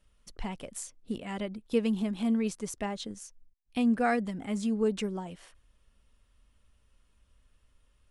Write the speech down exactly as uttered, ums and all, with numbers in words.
packets," he added, giving him Henry's dispatches, "and guard them as you would your life."